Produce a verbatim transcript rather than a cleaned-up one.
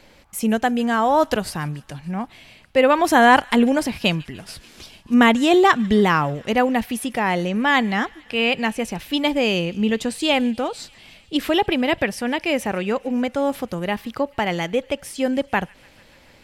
sino también a otros ámbitos, ¿no? Pero vamos a dar algunos ejemplos. Mariela Blau era una física alemana que nació hacia fines de mil ochocientos y fue la primera persona que desarrolló un método fotográfico para la detección de partículas